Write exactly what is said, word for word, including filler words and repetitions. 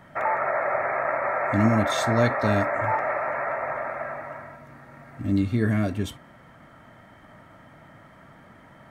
And I'm going to select that, and you hear how it just